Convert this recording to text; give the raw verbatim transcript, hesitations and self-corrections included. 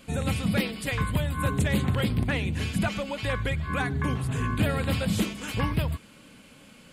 The lessons ain't changed. Winds of change bring pain. Stepping with their big black boots, daring them to shoot. Who knew?